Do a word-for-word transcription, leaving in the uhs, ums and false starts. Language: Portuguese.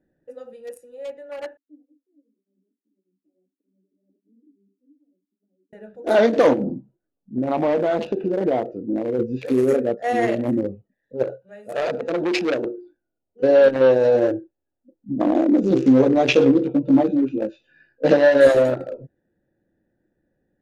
novinho assim, ele não era... era um pouco... Ah, então, minha namorada acha que ele era gato. Minha namorada diz que ele era gato. É, é. Mas... é, tá no gosto dela. É... Não, mas enfim, ela me acha bonita, quanto mais no Slash. É...